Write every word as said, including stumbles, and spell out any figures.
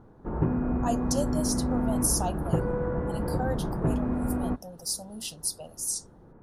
I did this to prevent cycling and encourage greater movement through the solution space.